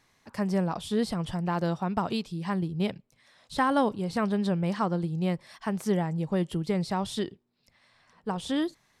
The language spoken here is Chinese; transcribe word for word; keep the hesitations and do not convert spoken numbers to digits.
看见老师想传达的环保议题和理念，沙漏也象征着美好的理念和自然也会逐渐消逝。老师